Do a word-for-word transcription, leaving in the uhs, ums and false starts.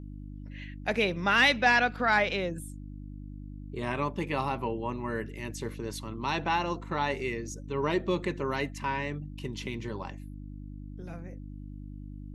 Okay, my battle cry is... Yeah, I don't think I'll have a one-word answer for this one. My battle cry is the right book at the right time can change your life. Love it.